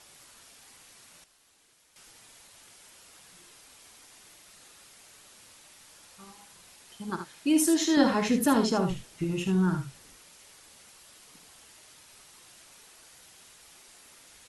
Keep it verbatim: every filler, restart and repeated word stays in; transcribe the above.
天呐，意思是还是在校学生啊？